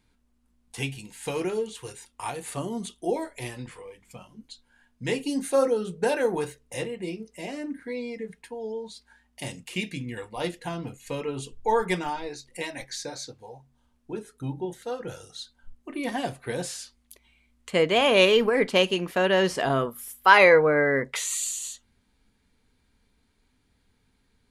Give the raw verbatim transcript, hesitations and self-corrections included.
taking photos with iPhones or Android phones, making photos better with editing and creative tools, and keeping your lifetime of photos organized and accessible with Google Photos. What do you have, Chris? Today, we're taking photos of fireworks.